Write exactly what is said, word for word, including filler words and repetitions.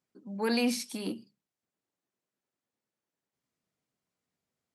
বলিস কি?